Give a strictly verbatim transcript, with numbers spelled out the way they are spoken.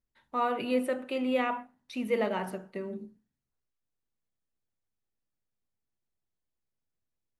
और ये सब के लिए आप चीजें लगा सकते हो।